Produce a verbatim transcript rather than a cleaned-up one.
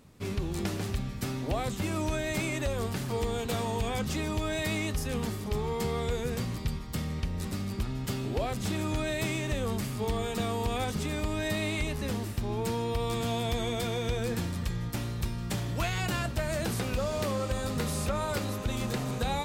What you waiting for? Now what you waiting for? What you waiting for? Now what you waiting for? When I dance alone and the sun's bleeding down.